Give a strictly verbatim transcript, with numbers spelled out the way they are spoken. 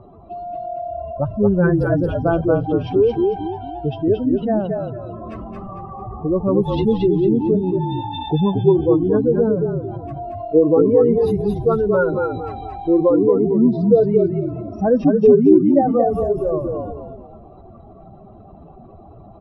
وقتی این رنج ازش برداشته شد تشویق میکرد. خدا فرمود چیه گریه میکنی؟ گفت قربانی ندادم. قربانی یعنی چی دوستان من؟ قربانی یعنی دوست داری سرشو بریدی در راه خدا.